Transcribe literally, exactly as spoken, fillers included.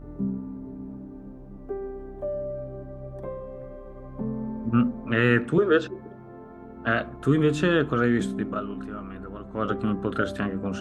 Mm, E tu invece? Eh, tu invece cosa hai visto di bello ultimamente? Qualcosa che mi potresti anche consigliare?